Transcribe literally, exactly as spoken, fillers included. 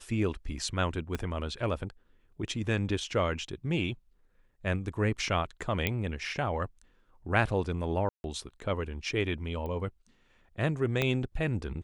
field-piece mounted with him on his elephant, which he then discharged at me, and the grape-shot coming in a shower, rattled in the laurels that covered and shaded me all over, and remained pendant